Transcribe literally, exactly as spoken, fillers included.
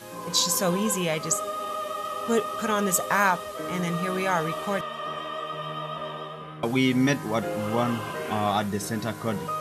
It's just so easy. I just put put on this app, and then here we are, record. We met what one uh, at the center called